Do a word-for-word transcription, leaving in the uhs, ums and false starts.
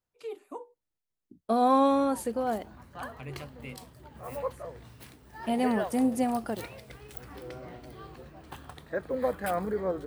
ケーだよ。おー、すごい。荒れちゃって。いやでも全然わかる。대똥 같아 아무리 봐도.